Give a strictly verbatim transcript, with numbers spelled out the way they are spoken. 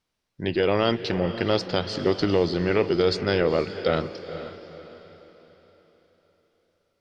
نگرانند که ممکن است تحصیلات لازمه را به دست نیاورند.